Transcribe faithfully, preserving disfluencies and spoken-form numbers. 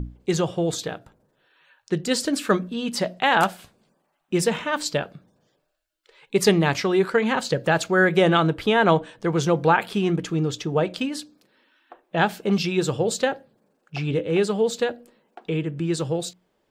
is a whole step. The distance from E to F is a half step. It's a naturally occurring half step. That's where, again, on the piano, there was no black key in between those two white keys. F and G is a whole step. G to A is a whole step. A to B is a whole step.